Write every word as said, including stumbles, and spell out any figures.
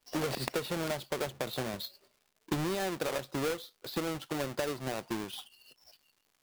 hi assisteixen unes poques persones, i n'hi ha entre bastidors sent uns comentaris negatius.